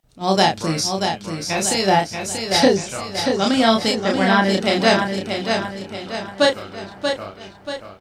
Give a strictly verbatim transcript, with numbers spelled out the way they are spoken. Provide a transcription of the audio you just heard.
All that, please. All that, please. Gotta say that. Gotta say that. Because some of y'all think that we're not in the pandemic. But, but, but, but.